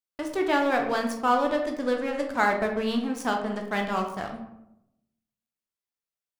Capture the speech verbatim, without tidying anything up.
Mister Dowler at once followed up the delivery of the card by bringing himself in the front also.